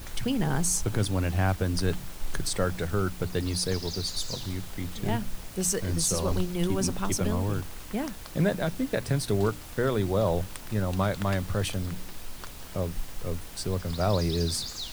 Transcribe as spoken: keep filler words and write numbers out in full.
between us. Because when it happens, it could start to hurt, but then you say, well, this is what we agreed to. Yeah, this, is, this so is what we knew keep, was a possibility. Keep my word. Yeah. And that I think that tends to work fairly well. You know, my, my impression of, of Silicon Valley is